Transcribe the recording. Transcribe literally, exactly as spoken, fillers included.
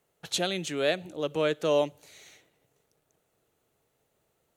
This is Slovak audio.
challengeuje, lebo je to